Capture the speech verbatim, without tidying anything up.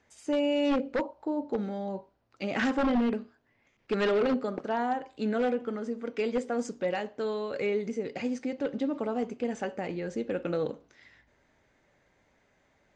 Hace poco, como... eh, ah, fue en enero, que me lo vuelvo a encontrar y no lo reconocí porque él ya estaba súper alto. Él dice, ay, es que yo, te- yo me acordaba de ti que eras alta. Y yo, sí, pero cuando